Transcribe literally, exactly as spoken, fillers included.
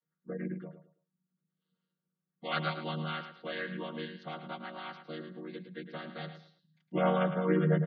ready to go. Well, I got one last player. Do you want me to talk about my last player before we get to big time bets? Well, I thought we were going to